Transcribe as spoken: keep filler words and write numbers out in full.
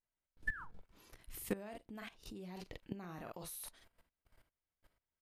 før den er helt nære oss.